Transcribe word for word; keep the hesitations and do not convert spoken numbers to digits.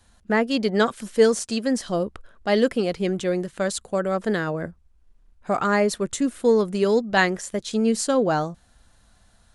Maggie did not fulfill Stephen's hope by looking at him during the first quarter of an hour. Her eyes were too full of the old banks that she knew so well.